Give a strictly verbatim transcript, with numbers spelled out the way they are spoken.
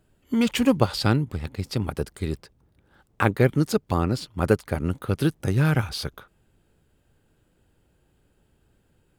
مےٚ چھنہٕ باسان بہٕ ہیکیہ ژے مدد کٔرتھ اگر نہٕ ژٕ پانس مدد کرنہٕ خٲطرٕ تیار آسکھ۔